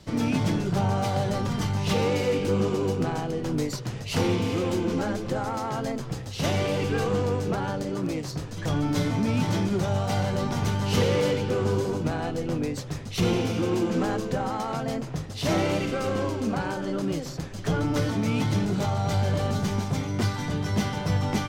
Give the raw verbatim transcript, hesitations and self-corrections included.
Need you, darling. Shade room, my little miss. Shade room, my darling. Shade room, my little miss. Come with me to Harlem. Shady Grove, my little miss. Shady Grove, my darling. Shady Grove, my little miss. Come with me to Harlem.